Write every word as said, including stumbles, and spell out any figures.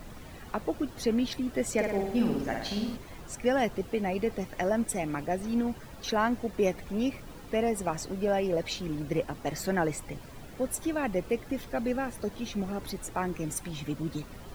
A pokud přemýšlíte, s jakou knihou začít, skvělé tipy najdete v L M C magazínu článku pět knih, které z vás udělají lepší lídry a personalisty. Poctivá detektivka by vás totiž mohla před spánkem spíš vybudit.